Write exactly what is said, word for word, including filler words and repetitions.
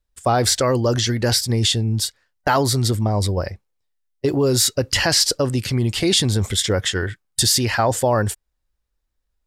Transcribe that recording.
five-star luxury destinations thousands of miles away. It was a test of the communications infrastructure to see how far and